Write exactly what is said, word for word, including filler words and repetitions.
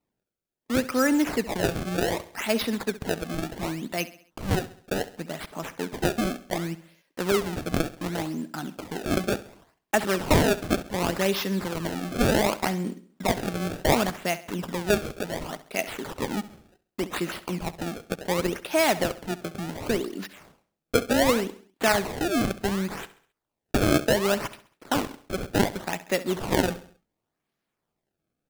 We're in the superurban where patients with pivotal pain, they have the best possible treatment and the reasons for it remain unclear. As a result, hospitalisations are remaining poor and that has an important effect into the rest of our healthcare system, which is impacting the quality of care that people can receive. It really does things the worst, oh, despite the fact that we've had